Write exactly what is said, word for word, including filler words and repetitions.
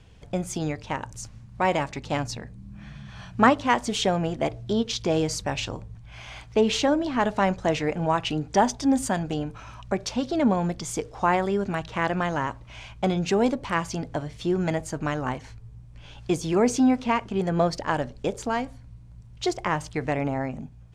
in senior cats, right after cancer. My cats have shown me that each day is special. They've shown me how to find pleasure in watching dust in the sunbeam or taking a moment to sit quietly with my cat in my lap and enjoy the passing of a few minutes of my life. Is your senior cat getting the most out of its life? Just ask your veterinarian.